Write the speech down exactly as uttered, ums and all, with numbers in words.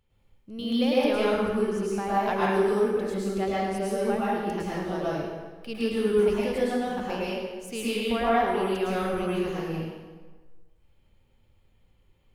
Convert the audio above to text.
নীলে তেওঁৰ ভুল বুজি পায় আৰু দৌৰ প্ৰতিযোগিতাত বিজয়ী হোৱাৰ সিদ্ধান্ত লয়, কিন্তু দুৰ্ভাগ্যজনকভাৱে চিৰিৰ পৰা পৰি তেওঁৰ ভৰি ভাঙে।